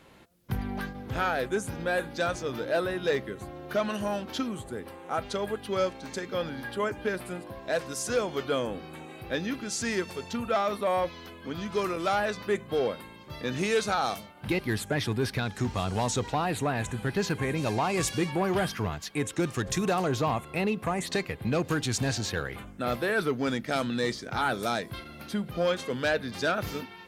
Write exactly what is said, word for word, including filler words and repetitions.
Hi, this is Magic Johnson of the L A Lakers, coming home Tuesday, October twelfth, to take on the Detroit Pistons at the Silverdome. And you can see it for two dollars off when you go to Elias Big Boy. And here's how. Get your special discount coupon while supplies last at participating Elias Big Boy restaurants. It's good for two dollars off any price ticket. No purchase necessary. Now there's a winning combination I like. Two points for Magic Johnson